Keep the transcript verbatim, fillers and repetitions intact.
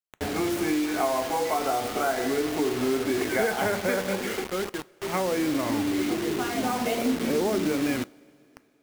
You see, our forefathers tried when food no day. Okay, how are you now? Fine, how are you? Hey, what's your name?